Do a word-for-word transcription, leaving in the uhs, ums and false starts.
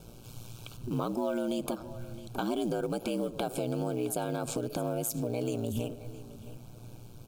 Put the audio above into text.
މަގުއޮޅުނީތަ؟ އަހަރެން ދޮރުބަތީ ހުއްޓާ ފެނުމުން ރިޒާނާ ފުރަތަމަވެސް ބުނެލީ މިހެން